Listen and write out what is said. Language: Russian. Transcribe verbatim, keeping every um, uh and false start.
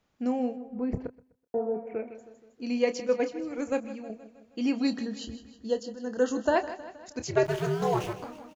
Ну, быстро становится. Или я тебя возьму и разобью. Или выключи. Я тебя награжу так, что тебя даже ножик